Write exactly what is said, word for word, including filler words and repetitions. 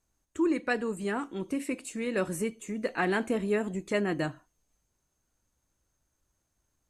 Tous les Padoviens ont effectué leurs études à l'intérieur du Canada.